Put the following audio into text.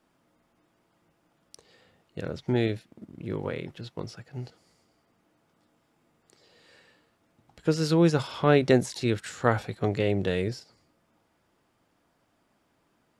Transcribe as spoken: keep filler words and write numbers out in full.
Yeah, let's move you away just one second. Because there's always a high density of traffic on game days.